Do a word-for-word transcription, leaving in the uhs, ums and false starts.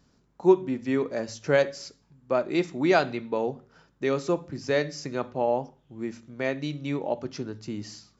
could be viewed as threats, but if we are nimble, they also present Singapore with many new opportunities.